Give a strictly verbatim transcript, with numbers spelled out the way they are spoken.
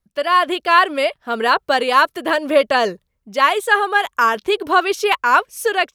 उत्तराधिकारमे हमरा पर्याप्त धन भेटल जाहिसँ हमर आर्थिक भविष्य आब सुरक्षित अछि।